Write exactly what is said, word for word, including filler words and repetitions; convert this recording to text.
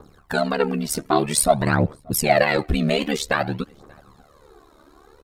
Câmara Municipal de Sobral. O Ceará é o primeiro estado do